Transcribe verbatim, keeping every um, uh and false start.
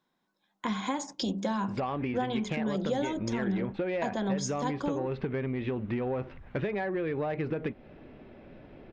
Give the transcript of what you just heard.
A husky dog zombies, running and you can't through let a them yellow get near you. So yeah, add zombies to the list of enemies you'll deal with. The thing I really like is that the